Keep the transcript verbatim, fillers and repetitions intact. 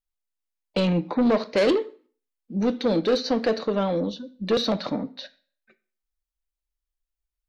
Un coup mortel, bouton deux cent quatre-vingt-onze deux cent trente.